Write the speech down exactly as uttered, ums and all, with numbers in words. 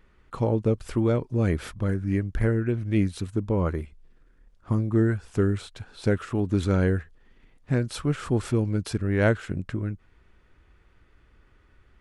called up throughout life by the imperative needs of the body, hunger, thirst, sexual desire, hence wish fulfillments in reaction to an